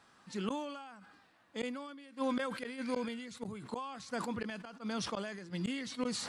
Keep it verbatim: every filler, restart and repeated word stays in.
Lula, em nome do meu querido ministro Rui Costa, cumprimentar também os colegas ministros,